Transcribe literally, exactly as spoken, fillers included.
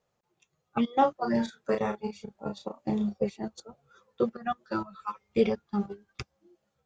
Al no poder superar ese paso en el descenso, tuvieron que bajar directamente.